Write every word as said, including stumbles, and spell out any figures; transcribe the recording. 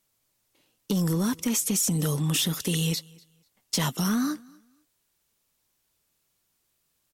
İnqilab dəstəsində olmuşuq deyir. Cavab